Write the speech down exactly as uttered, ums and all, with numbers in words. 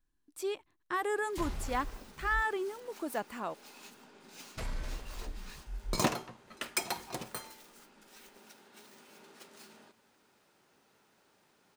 थि आरो रोंग'थिआ थारैनो मुंख'जाथाव।